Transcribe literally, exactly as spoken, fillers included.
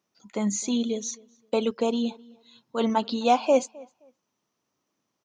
utensilios, peluquería o el maquillaje